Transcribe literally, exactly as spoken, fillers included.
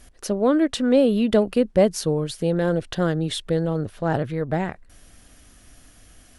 It's a wonder to me you don't get bed sores the amount of time you spend on the flat of your back.